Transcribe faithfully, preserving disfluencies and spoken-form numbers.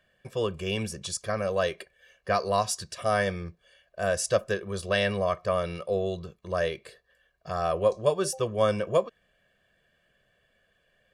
full of games that just kind of like got lost to time, uh, stuff that was landlocked on old, like, uh, what, what was the one, what